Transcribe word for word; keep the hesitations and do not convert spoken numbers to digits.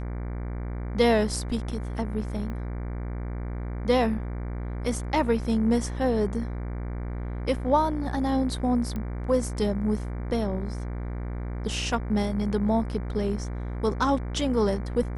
There speaketh everything. There is everything misheard. If one announce one's wisdom with bells, the shopman in the marketplace will out-jingle it with